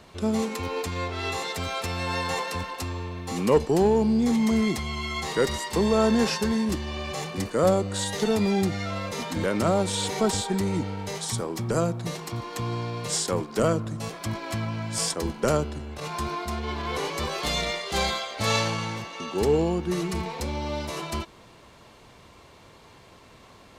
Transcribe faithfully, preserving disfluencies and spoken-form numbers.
Но помним мы, как в пламя шли, и как страну для нас спасли солдаты, солдаты, солдаты. Годы